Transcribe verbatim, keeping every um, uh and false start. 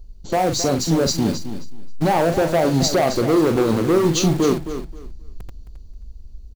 five cents U S D. Now F F I E stock available in a very cheap rate.